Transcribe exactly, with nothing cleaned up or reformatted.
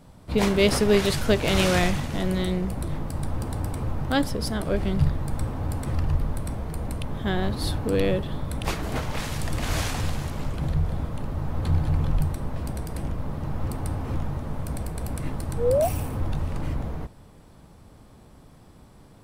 You can basically just click anywhere and then... What? It's not working. Huh, that's weird.